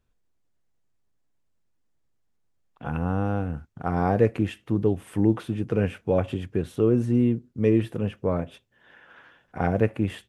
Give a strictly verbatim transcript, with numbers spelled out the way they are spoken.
Ah, a área que estuda o fluxo de transporte de pessoas e meios de transporte. A área que